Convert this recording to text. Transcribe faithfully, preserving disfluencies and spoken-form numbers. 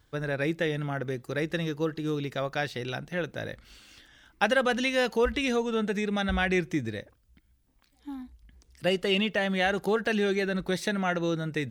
ಬಂದರೆ ರೈತ ಏನು ಮಾಡಬೇಕು, ರೈತನಿಗೆ ಕೋರ್ಟಿಗೆ ಹೋಗಲಿಕ್ಕೆ ಅವಕಾಶ ಇಲ್ಲ ಅಂತ ಹೇಳ್ತಾರೆ. ಅದರ ಬದಲಿಗೆ ಕೋರ್ಟಿಗೆ ಹೋಗೋದು ಅಂತ ತೀರ್ಮಾನ ಮಾಡಿರ್ತಿದ್ರೆ ರೈತ ಎನಿ ಟೈಮ್ ಯಾರು ಕೋರ್ಟಲ್ಲಿ ಹೋಗಿ ಅದನ್ನು ಕ್ವೆಶ್ಚನ್ ಮಾಡ್ಬೋದು ಅಂತ